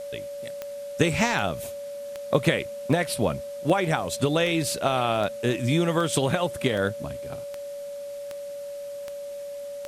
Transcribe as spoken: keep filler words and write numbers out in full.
Yeah. They have. Okay, next one. White House delays uh, universal health care. My God.